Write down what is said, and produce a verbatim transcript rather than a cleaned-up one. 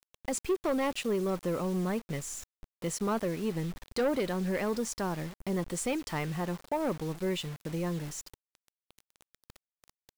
As people naturally love their own likeness, this mother even doted on her eldest daughter and at the same time had a horrible aversion for the youngest.